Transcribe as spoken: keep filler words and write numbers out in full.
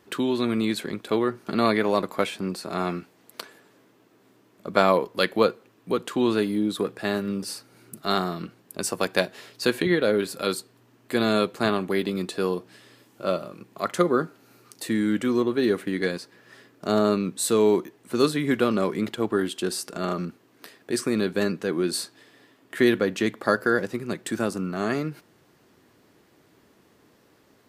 Tools I'm going to use for Inktober. I know I get a lot of questions um, about like what what tools I use, what pens, um, and stuff like that. So I figured I was I was gonna plan on waiting until um, October to do a little video for you guys. Um, so for those of you who don't know, Inktober is just um, basically an event that was created by Jake Parker, I think in like two thousand nine.